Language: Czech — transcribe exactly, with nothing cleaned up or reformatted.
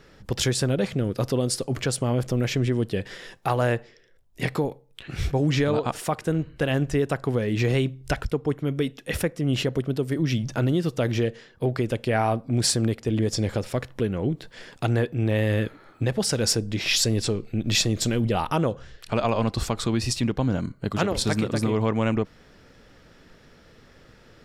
Potřebuješ se nadechnout a tohle to občas máme v tom našem životě. Ale jako bohužel no a... fakt ten trend je takovej, že hej, tak to pojďme být efektivnější a pojďme to využít. A není to tak, že OK, tak já musím některé věci nechat fakt plynout a ne, ne, neposede se, když se něco, když se něco neudělá. Ano. Ale, ale ono to fakt souvisí s tím dopaminem. Jakože prostě s neurohormonem do...